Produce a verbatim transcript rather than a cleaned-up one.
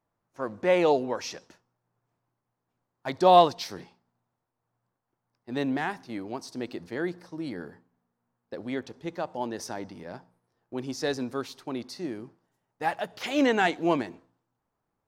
for Baal worship, idolatry. And then Matthew wants to make it very clear that we are to pick up on this idea when he says in verse twenty-two that a Canaanite woman